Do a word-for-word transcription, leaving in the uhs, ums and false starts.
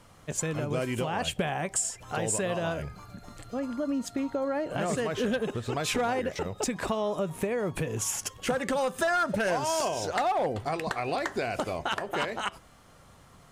I said uh, with flashbacks. I said, uh, wait, let me speak, all right? No, I said, this is my tried to call a therapist. Tried to call a therapist. Oh, oh. I, I like that though. Okay.